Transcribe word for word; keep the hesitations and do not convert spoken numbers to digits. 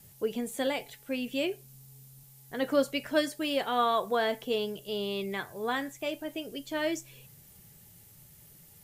we can select preview. And of course, because we are working in landscape, I think we chose,